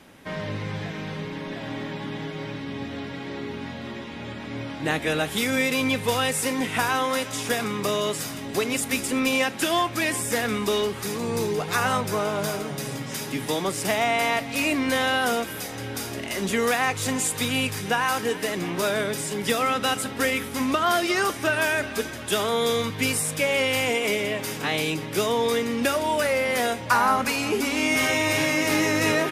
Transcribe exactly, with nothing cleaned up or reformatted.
Now girl, I hear it in your voice and how it trembles. When you speak to me, I don't resemble who I was. You've almost had enough, and your actions speak louder than words. And you're about to break from all you've heard, but don't be scared, I ain't going nowhere. I'll be here.